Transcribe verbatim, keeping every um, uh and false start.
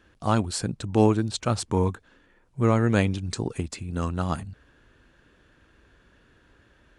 I was sent to board in Strasbourg, where I remained until eighteen oh nine.